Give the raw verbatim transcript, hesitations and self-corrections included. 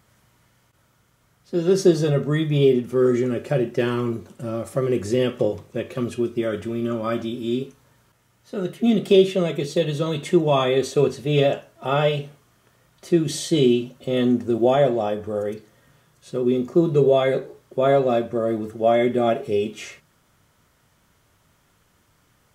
So this is an abbreviated version. I cut it down uh, from an example that comes with the Arduino I D E. So the communication, like I said, is only two wires, so it's via I two C and the wire library. So we include the wire, wire library with wire dot H.